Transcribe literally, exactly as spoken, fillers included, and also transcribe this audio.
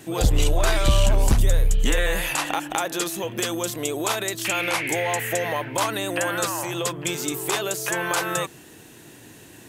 Wish me well, yeah. I, I just hope they wish me well. They tryna go off on my bond. They wanna see Lil B G feel it soon, my nigga.